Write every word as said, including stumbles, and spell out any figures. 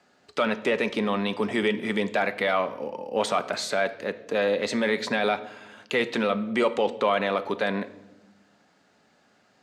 Tuonne tietenkin on niin kuin hyvin, hyvin tärkeä osa tässä, että et esimerkiksi näillä kehittyneillä biopolttoaineilla, kuten